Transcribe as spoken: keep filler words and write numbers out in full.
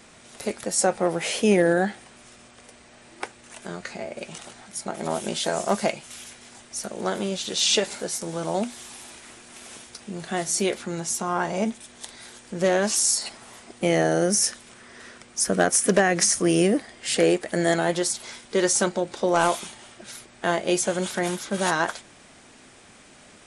pick this up over here. Okay, it's not going to let me show. Okay, so let me just shift this a little. You can kind of see it from the side. This is, so that's the bag sleeve shape, and then I just did a simple pull out uh, A seven frame for that.